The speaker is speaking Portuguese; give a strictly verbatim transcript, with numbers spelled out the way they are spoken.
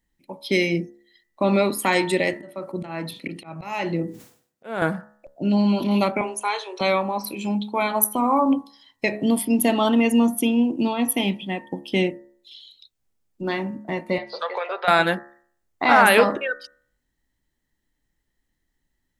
Porque como eu saio direto da faculdade pro trabalho, Ah, não, não dá pra almoçar junto. Aí eu almoço junto com ela só no, no fim de semana, e mesmo assim não é sempre, né? Porque, né, é, tem essas só quando questões. dá, né? É, Ah, eu só. tento.